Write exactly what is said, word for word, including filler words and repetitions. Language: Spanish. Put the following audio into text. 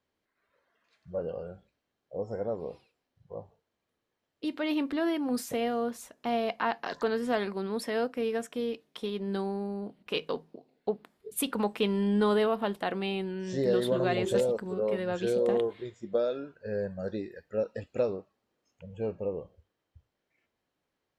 Vaya, vaya. A doce grados. Wow. Y por ejemplo, de museos, eh, a- a- ¿conoces algún museo que digas que, que no, que, o, o- sí, como que no deba faltarme en Sí, hay los buenos lugares así museos, como pero que el deba visitar? museo principal eh, en Madrid, es Pra- el Prado, el Museo del Prado.